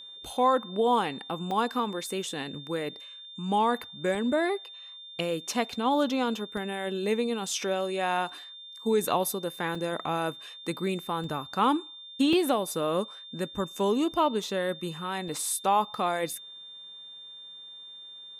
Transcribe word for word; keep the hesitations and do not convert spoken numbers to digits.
part one of my conversation with Mark Bernberg, a technology entrepreneur living in Australia, who is also the founder of the green fund dot com. He is also the portfolio publisher behind the Stock Cards.